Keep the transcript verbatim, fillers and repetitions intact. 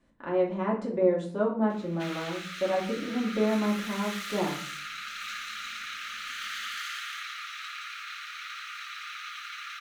I have had to bear so much in my life that I could even bear my child's death.